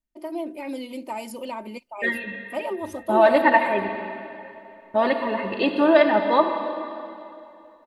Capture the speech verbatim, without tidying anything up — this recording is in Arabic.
تمام، اعمل اللي انت عايزه، العب اللي انت عايزه. طيب، فهي الوسطيه هقول لك على اهم حاجه. حاجه. هقول لك على حاجه، ايه طرق العقاب